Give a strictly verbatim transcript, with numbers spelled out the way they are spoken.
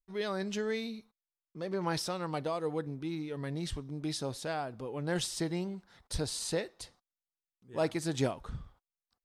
real injury, maybe my son or my daughter wouldn't be, or my niece wouldn't be so sad. But when they're sitting to sit, yeah. like it's a joke.